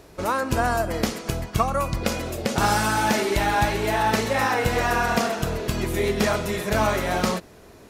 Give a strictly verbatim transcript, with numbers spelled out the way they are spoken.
Andare coro, ai ai ai ai ai, i figli di Troia.